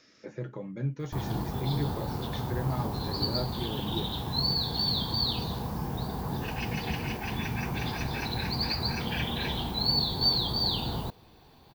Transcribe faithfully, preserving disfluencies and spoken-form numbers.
Suele parecer conventos y se distingue por su extrema austeridad y obediencia.